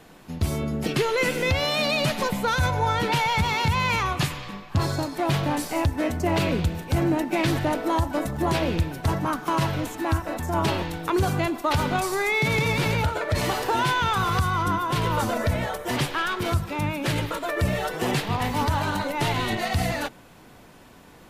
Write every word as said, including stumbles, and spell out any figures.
You leave me for someone else. Hearts are broken every day in the games that lovers play, but my heart is not at all. I'm looking for the real, for the real oh, looking for the real thing. I'm looking, looking for the real thing. Oh, yeah.